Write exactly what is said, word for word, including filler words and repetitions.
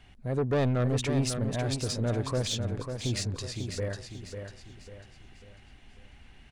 Neither Ben nor Mister Eastman asked us another question, but hastened to see the bear.